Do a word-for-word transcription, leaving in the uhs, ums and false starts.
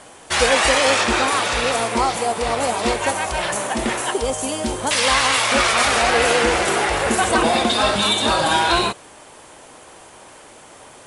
别说话，别跑，别别了真，别心狠辣，别看累，上天堂。